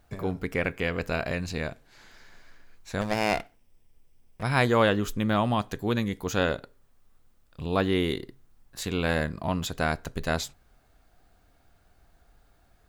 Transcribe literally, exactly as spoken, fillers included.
kumpi kerkee vetää ensin. Ja se on vähän, vähän joo, ja just nimenomaan, että kuitenkin kun se laji silleen on sitä, että pitäisi